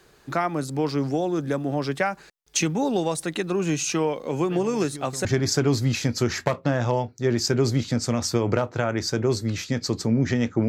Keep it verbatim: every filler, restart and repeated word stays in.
з Божою волею для мого життя. Чи було у вас таке, друзі, що ви молились, а все... Že když se dozvíš něco špatného, když se dozvíš něco na svého bratra, když se dozvíš něco, co může někomu